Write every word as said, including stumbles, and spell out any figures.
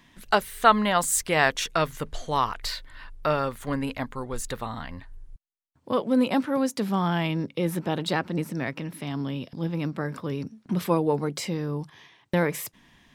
A thumbnail sketch of the plot of When the Emperor Was Divine. Well, When the Emperor Was Divine is about a Japanese-American family living in Berkeley before World War Two. They're